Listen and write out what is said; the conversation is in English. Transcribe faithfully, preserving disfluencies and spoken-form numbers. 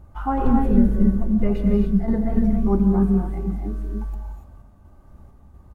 High incidence in population elevated body mass indexes.